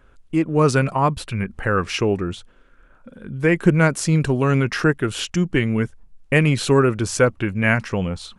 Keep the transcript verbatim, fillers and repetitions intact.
It was an obstinate pair of shoulders. They could not seem to learn the trick of stooping with any sort of deceptive naturalness.